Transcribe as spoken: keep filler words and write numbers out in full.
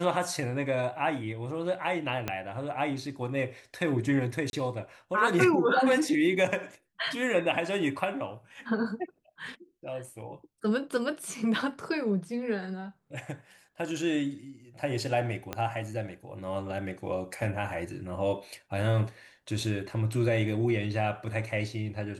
说他请的那个阿姨，我说这阿姨哪里来的？他说阿姨是国内退伍军人退休的。我说啊，你对我 专门娶一个军人的，还说你宽容，笑死我。怎么怎么请到退伍军人呢？他就是他也是来美国，他孩子在美国，然后来美国看他孩子，然后好像就是他们住在一个屋檐下不太开心，他就